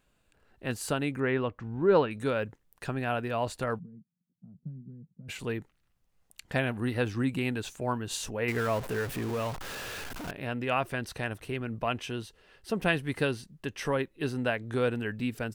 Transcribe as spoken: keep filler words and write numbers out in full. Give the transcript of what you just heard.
And Sonny Gray looked really good coming out of the All-Star break. Sonny Gray especially kind of re- has regained his form, his swagger out there, if you will. Uh, and the offense kind of came in bunches, sometimes because Detroit isn't that good and their defense